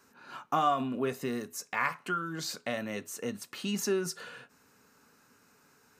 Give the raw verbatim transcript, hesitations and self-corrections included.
um, with its actors and its its pieces.